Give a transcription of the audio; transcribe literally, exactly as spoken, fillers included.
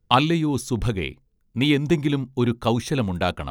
അല്ലയോ സുഭഗേ നീ എന്തെങ്കിലും ഒരു കൗശലമുണ്ടാക്കണം